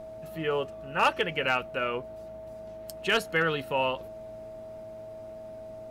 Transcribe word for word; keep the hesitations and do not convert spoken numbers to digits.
field. Not going to get out, though. Just barely fall.